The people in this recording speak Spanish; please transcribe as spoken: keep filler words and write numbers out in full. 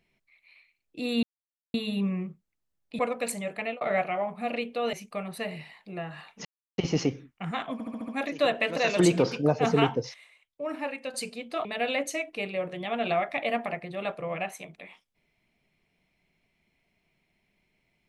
Y, y, y recuerdo que el señor Canelo agarraba un jarrito de, si conoces, la, Sí, sí, sí. ajá, un, un Sí, jarrito de sí. Los Petre de los azulitos, chiquiticos, los ajá, azulitos. un jarrito chiquito. La primera leche que le ordeñaban a la vaca era para que yo la probara siempre.